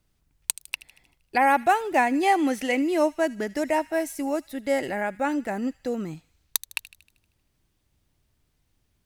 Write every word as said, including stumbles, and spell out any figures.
Larabanga nye Moslemiwo ƒe gbedoɖaƒe si wotu ɖe Larabanga nuto me.